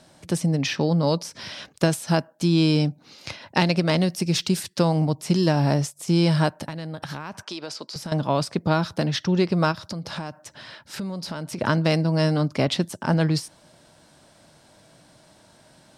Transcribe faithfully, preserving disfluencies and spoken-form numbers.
Das in den Shownotes. Das hat die eine gemeinnützige Stiftung, Mozilla heißt sie, hat einen Ratgeber sozusagen rausgebracht, eine Studie gemacht und hat fünfundzwanzig Anwendungen und Gadgets analysiert.